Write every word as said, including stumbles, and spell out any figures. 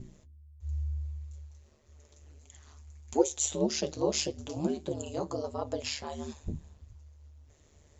Пусть слушать лошадь думает, у нее голова большая.